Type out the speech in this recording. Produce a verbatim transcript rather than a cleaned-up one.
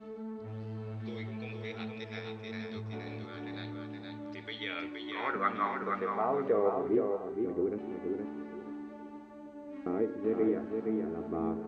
Tôi cũng không biết làm thế nào, thế nào được, thế nào được, thế nào được, thế nào. Thì bây giờ, bây giờ có được ăn ngon, được ăn ngon. Báo cho họ biết, họ biết tụi đó, tụi đó. Đấy, thế bây giờ, thế bây giờ là bà